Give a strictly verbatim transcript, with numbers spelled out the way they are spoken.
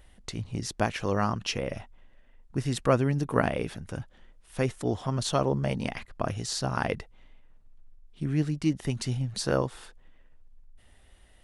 in his bachelor armchair, with his brother in the grave and the faithful homicidal maniac by his side, he really did think to himself,